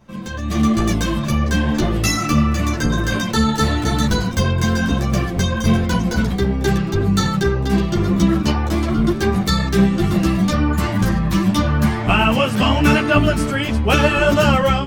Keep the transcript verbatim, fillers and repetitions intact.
I was born in a Dublin street where the